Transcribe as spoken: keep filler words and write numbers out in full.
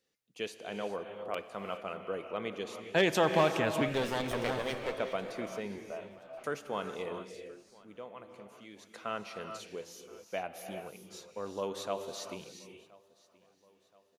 Just, I know we're probably coming up on a break. Let me just... Hey, it's our podcast. We can go as long as we want. Let me pick up on two things then. First one is, we don't want to confuse conscience with bad feelings or low self-esteem.